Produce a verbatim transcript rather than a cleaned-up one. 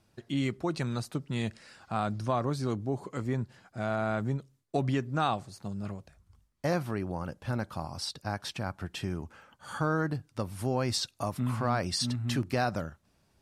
І потім наступні а, два розділи Бог, він, а, він об'єднав знов народи. Everyone at Pentecost, Acts chapter two, heard the voice of Christ mm-hmm. together.